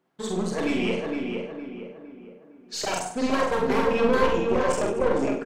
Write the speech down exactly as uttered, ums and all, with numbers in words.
सुरू झालेली आहे. शास्त्रीय पद्धतीने इतिहासाचं